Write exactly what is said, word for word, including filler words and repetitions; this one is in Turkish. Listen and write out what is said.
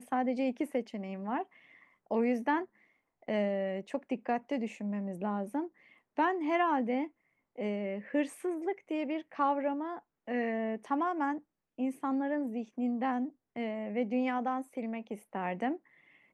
sadece iki seçeneğim var. O yüzden e, çok dikkatli düşünmemiz lazım. Ben herhalde e, hırsızlık diye bir kavramı e, tamamen insanların zihninden e, ve dünyadan silmek isterdim.